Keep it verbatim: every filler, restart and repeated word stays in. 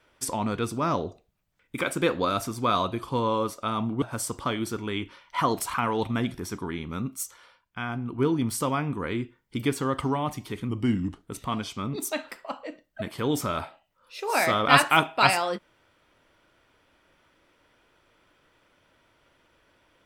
dishonoured as well. It gets a bit worse as well, because um, Will has supposedly helped Harold make this agreement, and William's so angry, he gives her a karate kick in the boob as punishment. Oh my god. And it kills her. Sure, so, that's as, as, biology.